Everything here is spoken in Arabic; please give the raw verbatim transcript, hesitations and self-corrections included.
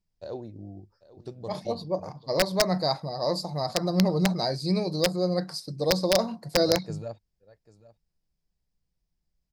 قوي و... وتكبر آه، خلاص فيه، فاهم بقى قصدي؟ خلاص بقى انا ك- احنا خلاص احنا اخدنا منهم اللي احنا عايزينه، ودلوقتي بقى نركز في الدراسة بقى، كفاية ده. ركز بقى في ركز بقى